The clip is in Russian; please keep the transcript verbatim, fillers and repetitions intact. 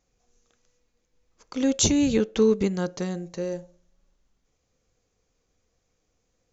включи ютубе на тнт